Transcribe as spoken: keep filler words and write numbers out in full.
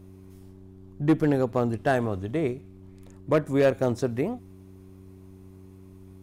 depending upon the time of the day, but we are considering